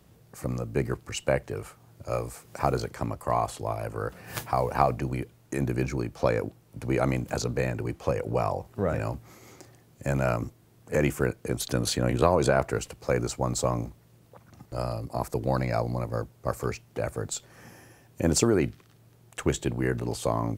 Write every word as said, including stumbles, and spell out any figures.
from the bigger perspective of how does it come across live, or how, how do we individually play it? Do we, I mean, as a band, do we play it well? Right. You know? And um, Eddie, for instance, you know, he was always after us to play this one song um, off the Warning album, one of our, our first efforts. And it's a really twisted, weird little song,